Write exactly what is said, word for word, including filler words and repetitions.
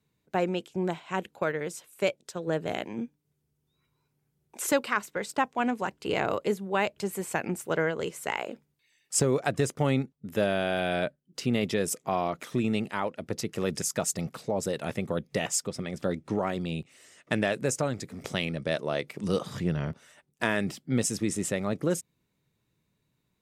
by making the headquarters fit to live in. So, Casper, step one of Lectio is, what does the sentence literally say? So at this point, the teenagers are cleaning out a particularly disgusting closet, I think, or a desk or something. It's very grimy. And they're, they're starting to complain a bit, like, ugh, you know. And Missus Weasley saying, like, listen,